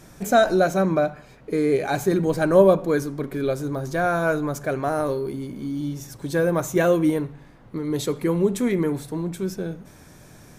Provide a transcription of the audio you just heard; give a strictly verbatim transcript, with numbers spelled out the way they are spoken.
La samba eh, hace el bossa nova, pues, porque lo haces más jazz, más calmado y, y se escucha demasiado bien. Me, me choqueó mucho y me gustó mucho ese...